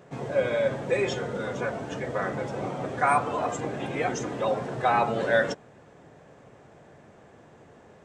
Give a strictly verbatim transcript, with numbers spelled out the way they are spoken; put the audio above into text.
Uh, deze uh, zijn beschikbaar met een kabel aansluiting. Ja. Dus dan moet je al met een kabel ergens